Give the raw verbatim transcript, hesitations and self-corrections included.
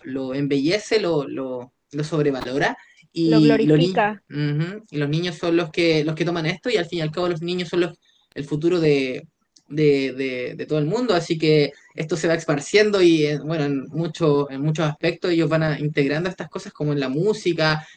lo embellece, lo, lo, lo sobrevalora. Lo Y los, ni- glorifica. Ujú, y los niños son los que, los que toman esto y al fin y al cabo los niños son los, el futuro de, de, de- de todo el mundo, así que esto se va esparciendo y eh, bueno, en, mucho, en muchos aspectos ellos van a, integrando estas cosas como en la música,